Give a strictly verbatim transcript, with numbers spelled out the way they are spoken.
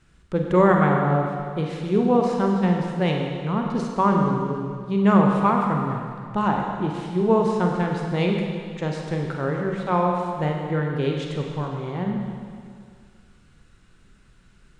But Dora, my love, if you will sometimes think, not despondently, you know, far from that, but if you will sometimes think, just to encourage yourself, that you're engaged to a poor man,